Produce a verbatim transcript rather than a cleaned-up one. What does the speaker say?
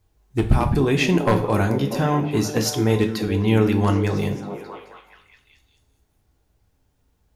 The population of Orangi Town is estimated to be nearly one million.